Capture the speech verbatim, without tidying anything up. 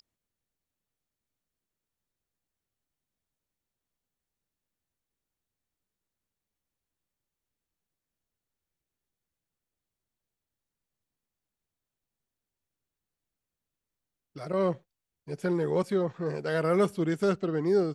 Claro, este es el negocio, de agarrar a los turistas desprevenidos.